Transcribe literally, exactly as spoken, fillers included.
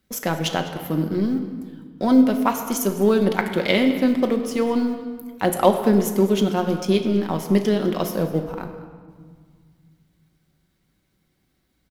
Ausgabe stattgefunden und befasst sich sowohl mit aktuellen Filmproduktionen als auch filmhistorischen Raritäten aus Mittel- und Osteuropa.